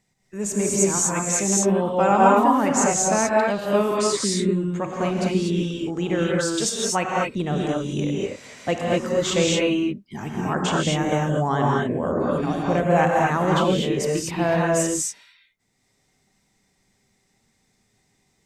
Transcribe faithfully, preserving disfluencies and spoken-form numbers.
This may sound like cynical, but I'm often like suspect of folks who proclaim to be leaders, just like, like you know, the like the cliche like marching band one, or you know, like whatever that analogy is, because